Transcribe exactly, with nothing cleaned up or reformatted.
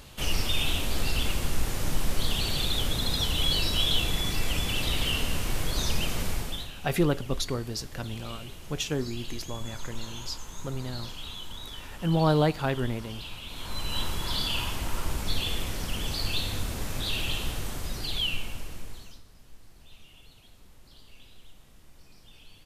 I feel like a bookstore visit coming on. What should I read these long afternoons? Let me know. And while I like hibernating,